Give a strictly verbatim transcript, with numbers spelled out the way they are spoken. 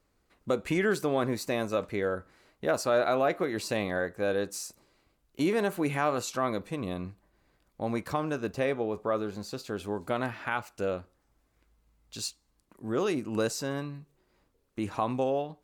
But Peter's the one who stands up here. Yeah, so I, I like what you're saying, Eric, that it's, even if we have a strong opinion, when we come to the table with brothers and sisters, we're going to have to just really listen, be humble,